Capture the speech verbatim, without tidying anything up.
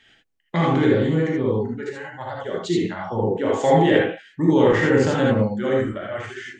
嗯，对的，因为这个我们这个健身房它比较近，然后比较方便。如果是像那种比较远，要是是